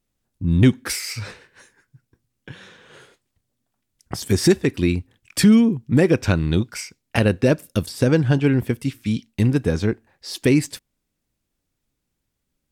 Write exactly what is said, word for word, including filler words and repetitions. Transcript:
nukes. Specifically, two megaton nukes at a depth of seven hundred fifty feet in the desert, spaced